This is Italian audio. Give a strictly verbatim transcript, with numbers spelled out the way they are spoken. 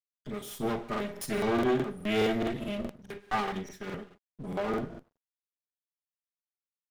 La sua apparizione avviene in "The Punisher: Vol.